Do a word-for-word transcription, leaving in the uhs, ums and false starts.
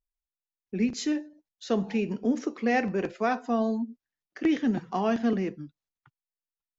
Lytse, somtiden ûnferklearbere foarfallen, krigen in eigen libben.